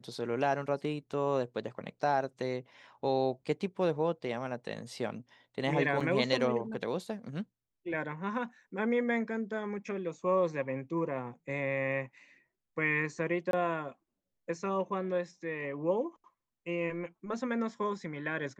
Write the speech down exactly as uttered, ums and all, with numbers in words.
tu celular un ratito, después desconectarte? ¿O qué tipo de juego te llama la atención? ¿Tienes Mira, algún me gusta muy, género que te guste? Ujú. claro, ajá. A mí me encantan mucho los juegos de aventura. Eh, pues ahorita he estado jugando este WoW, eh, más o menos juegos similares